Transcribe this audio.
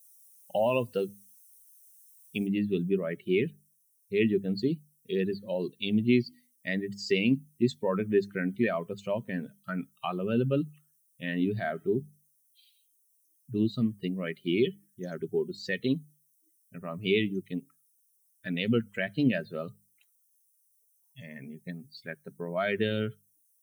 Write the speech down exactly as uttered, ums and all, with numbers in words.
all of the images will be right here. Here you can see here is all images, and it's saying this product is currently out of stock and unavailable, and you have to do something right here. You have to go to setting, and from here you can enable tracking as well, and you can select the provider,